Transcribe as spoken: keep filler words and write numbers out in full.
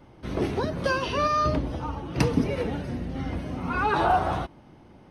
What the hell?